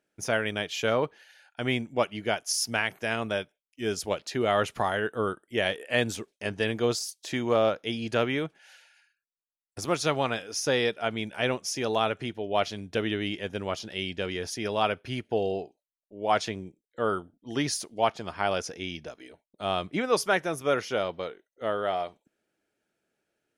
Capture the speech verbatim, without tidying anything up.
Saturday night show. I mean, what, you got SmackDown that is what, two hours prior, or yeah, it ends and then it goes to uh, A E W. As much as I want to say it, I mean, I don't see a lot of people watching W W E and then watching A E W. I see a lot of people watching, or at least watching the highlights of A E W. Um, even though SmackDown's a better show, but or uh,